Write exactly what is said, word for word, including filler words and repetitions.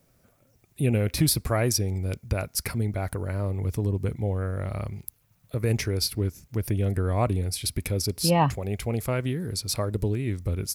you know, too surprising that that's coming back around with a little bit more um, of interest with, with the younger audience, just because it's yeah. twenty, twenty-five years. It's hard to believe, but it's